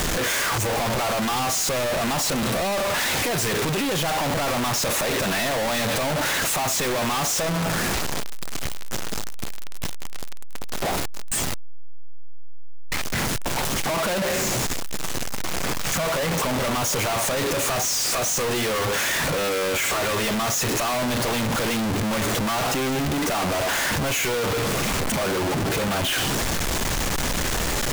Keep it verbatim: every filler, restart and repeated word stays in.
vou comprar a massa, a massa, oh, quer dizer, poderia já comprar a massa feita, né? Ou então faço eu a massa. Ok, ok, compro a massa já feita, faço, faço ali, eu, uh, esfrego ali a massa e tal, meto ali um bocadinho de molho de tomate e, e tá, mas, uh, olha, o que é mais?